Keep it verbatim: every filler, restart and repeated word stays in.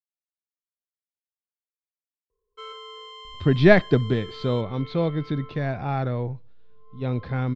project a bit. So I'm talking to the cat Otto, young com